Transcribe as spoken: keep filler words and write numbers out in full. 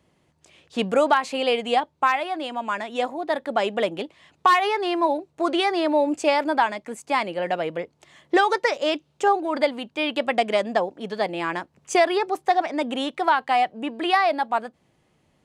Hebrew ഭാഷയിൽ എഴുതിയ പഴയ നിയമമാണ് യഹൂദർക്ക് ബൈബിളെങ്കിൽ പഴയ നിയമവും പുതിയ നിയമവും ചേർന്നതാണ് ക്രിസ്ത്യാനികളുടെ ബൈബിൾ. ലോകത്ത് ഏറ്റവും കൂടുതൽ വിറ്റഴിക്കപ്പെട്ട ഗ്രന്ഥവും ഇതുതന്നെയാണ്. ചെറിയ പുസ്തകം എന്ന ഗ്രീക്ക് വാക്കായ ബിബ്ലിയ എന്ന പദ